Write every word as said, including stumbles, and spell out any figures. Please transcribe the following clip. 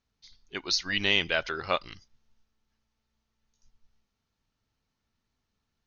It was renamed after Hutton.